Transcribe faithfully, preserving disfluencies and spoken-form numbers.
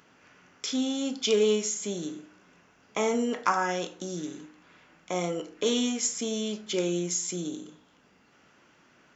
T J C, N I E, and A C J C.